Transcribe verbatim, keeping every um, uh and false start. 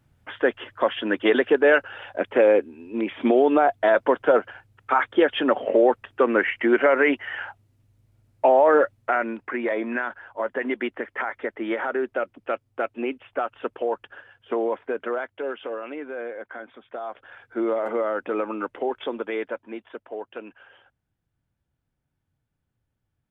stick cushion the Gaelic there at uh, Nismona Eberter package in a hort done the Sturari or and Priamna or then you beat the tacket the Yeharu that, that that needs that support. So if the directors or any of the council staff who are who are delivering reports on the day that need support and